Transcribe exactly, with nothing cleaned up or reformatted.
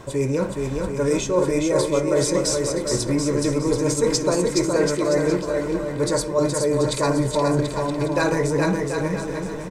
area, the ratio of area is one by six. It's being given because there are six times six sides triangle which are small in size, which can be formed in that hexagon.